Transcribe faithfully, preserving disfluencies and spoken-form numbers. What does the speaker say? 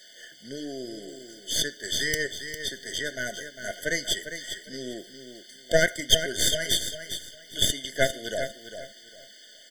no C T G, C T G nada, na frente, no Parque de Exposições do Sindicato Rural.